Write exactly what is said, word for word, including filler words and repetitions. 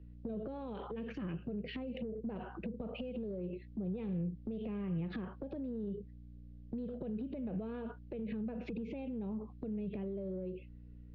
แล้วก็รักษาคนไข้ทุกแบบทุกประเภทเลยเหมือนอย่างอเมริกาอย่างเงี้ยค่ะก็จะมีมีคนที่เป็นแบบว่าเป็นทั้งแบบซิติเซนเนาะคนอเมริกันเลย